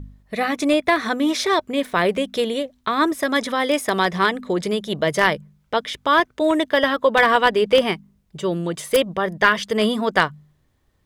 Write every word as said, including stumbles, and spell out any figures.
राजनेता हमेशा अपने फायदे के लिए आम समझ वाले समाधान खोजने की बजाय पक्षपातपूर्ण कलह को बढ़ावा देते हैं, जो मुझसे बर्दाश्त नहीं होता।